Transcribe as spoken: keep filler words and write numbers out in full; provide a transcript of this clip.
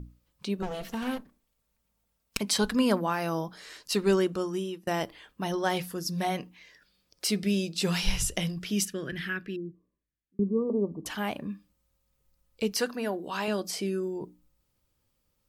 Do you believe that? It took me a while to really believe that my life was meant to be joyous and peaceful and happy the majority of the time. It took me a while to